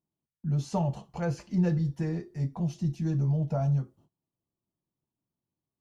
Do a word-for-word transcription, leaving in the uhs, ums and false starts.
Le centre, presque inhabité, est constitué de montagnes.